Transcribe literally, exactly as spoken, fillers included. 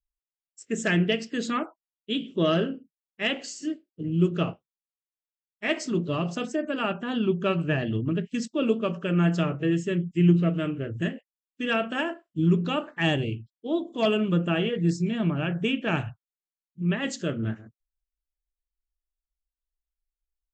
इसके सिंटैक्स के साथ equal x lookup. X lookup सबसे पहले आता है लुकअप वैल्यू, मतलब किसको लुकअप करना चाहते हैं, जैसे डी लुकअप में हम करते हैं। फिर आता है लुकअप एरे, वो कॉलम बताइए जिसमें हमारा डेटा है, मैच करना है।